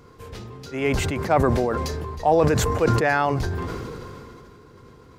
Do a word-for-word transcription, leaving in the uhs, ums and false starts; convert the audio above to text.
The H D cover board, all of it's put down